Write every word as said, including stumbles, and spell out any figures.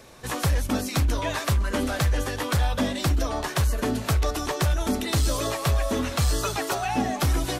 Despacito, firma las paredes de tu laberinto, hacer de tu cuerpo todo un manuscrito. Quiero que